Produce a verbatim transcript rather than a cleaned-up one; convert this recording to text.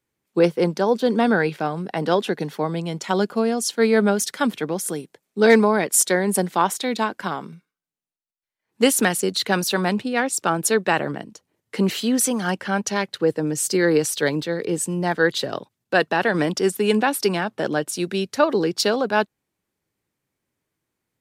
with indulgent memory foam and ultra-conforming IntelliCoils for your most comfortable sleep. Learn more at stearns and foster dot com. This message comes from N P R sponsor Betterment. Confusing eye contact with a mysterious stranger is never chill, but Betterment is the investing app that lets you be totally chill about